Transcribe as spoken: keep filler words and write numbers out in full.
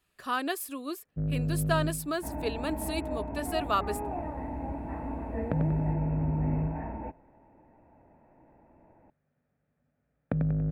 خانس روٗز ہندوستانس منٛز فلمن سۭتۍ مۄختصر وابستہٕ۔